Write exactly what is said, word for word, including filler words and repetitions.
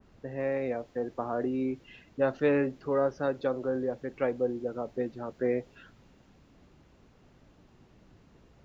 है या फिर पहाड़ी या फिर थोड़ा-सा जंगल या फिर ट्राइबल जगह पे जहाँ पे